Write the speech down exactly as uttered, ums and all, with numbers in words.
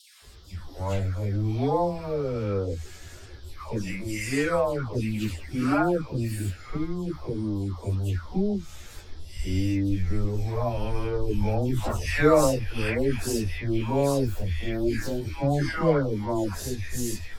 Ouais, moi, euh, comme des géants, comme des pilotes, comme des fous, comme, comme des fous. Et de voir euh, bon, parfois, c'est vrai que souvent, ça fait autant de temps, quoi. Bon, après, c'est.